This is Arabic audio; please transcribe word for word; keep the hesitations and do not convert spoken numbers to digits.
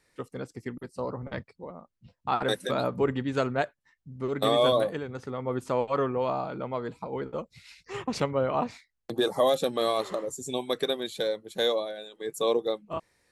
شفت ناس كتير بيتصوروا هناك، وعارف برج بيزا الماء برج بيزا اه المائل، الناس اللي هم بيتصوروا اللي هو اللي هم بيلحقوه ده عشان ما يقعش. بيلحقوا عشان ما يقعش، على اساس ان هم كده مش مش هيقع يعني لما يتصوروا جنب.